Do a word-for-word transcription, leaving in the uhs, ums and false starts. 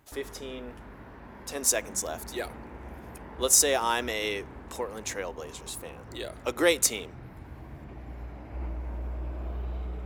fifteen, ten seconds left. Yeah. Let's say I'm a Portland Trail Blazers fan. Yeah. A great team.